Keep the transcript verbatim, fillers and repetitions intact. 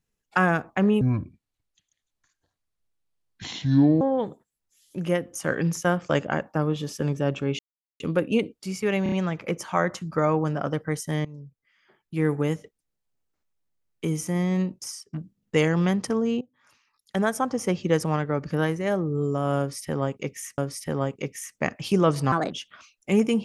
Uh, I mean, Mm, people get certain stuff like I, that was just an exaggeration. But you do you see what I mean? Like it's hard to grow when the other person you're with isn't there mentally. And that's not to say he doesn't want to grow because Isaiah loves to like ex loves to like expand. He loves knowledge. Anything